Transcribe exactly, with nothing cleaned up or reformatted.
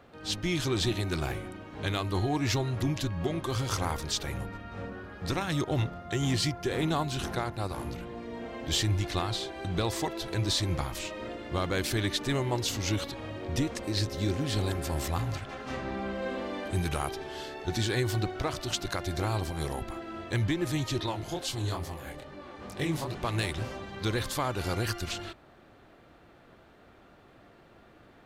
spiegelen zich in de lei en aan de horizon doemt het bonkige Gravensteen op. Draai je om en je ziet de ene aanzichtkaart na de andere. De Sint-Niklaas, het Belfort en de Sint-Baafs, waarbij Felix Timmermans verzucht: dit is het Jeruzalem van Vlaanderen. Inderdaad, het is een van de prachtigste kathedralen van Europa. En binnen vind je het Lam Gods van Jan van Eyck. Een van de panelen, de rechtvaardige rechters,